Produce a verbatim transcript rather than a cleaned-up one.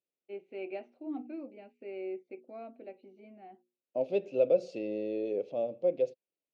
Et c'est gastro un peu ou bien c'est c'est quoi un peu la cuisine? En fait, là-bas, c'est, enfin, pas gastronomique.